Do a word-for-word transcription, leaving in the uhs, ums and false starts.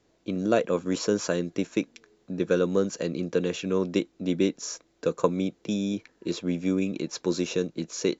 in light of recent scientific developments and International de debates the committee is reviewing its position IT said